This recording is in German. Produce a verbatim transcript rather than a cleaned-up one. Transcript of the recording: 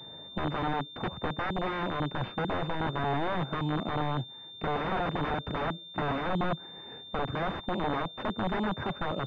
Und seine Tochter Barbara und der Schwiegersohn René haben eine Gemeinde, die hat drei Gemeinden in Dresden und Leipzig und Sommerkaffee